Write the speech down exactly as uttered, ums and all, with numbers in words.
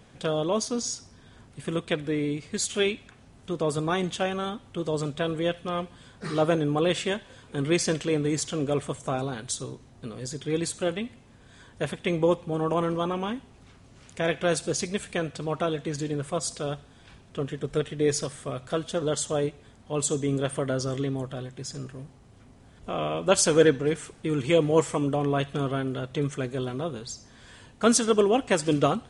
uh, losses. If you look at the history, two thousand nine China, two thousand ten Vietnam, eleven in Malaysia, and recently in the eastern Gulf of Thailand. So, you know, is it really spreading? Affecting both monodon and vannamei, characterized by significant mortalities during the first uh, twenty to thirty days of uh, culture. That's why also being referred as early mortality syndrome. Uh, that's a very brief. You will hear more from Don Leitner and uh, Tim Flegel and others. Considerable work has been done